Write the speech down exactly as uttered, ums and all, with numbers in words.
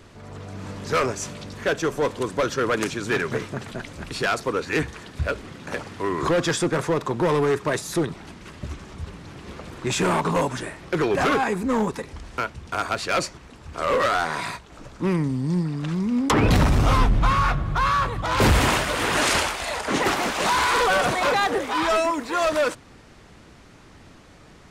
Джонас, хочу фотку с большой вонючей зверюгой. Сейчас, подожди. Хочешь суперфотку? Голову ей в пасть сунь. Еще глубже. Глубже? Давай внутрь. А, ага, сейчас. Йоу, Джонас!